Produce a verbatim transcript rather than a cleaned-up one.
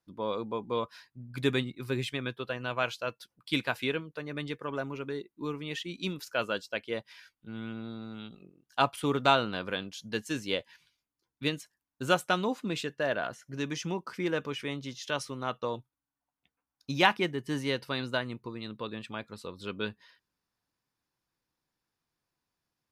bo, bo, bo gdyby weźmiemy tutaj na warsztat kilka firm, to nie będzie problemu, żeby również i im wskazać takie mm, absurdalne wręcz decyzje. Więc zastanówmy się teraz, gdybyś mógł chwilę poświęcić czasu na to, jakie decyzje twoim zdaniem powinien podjąć Microsoft, żeby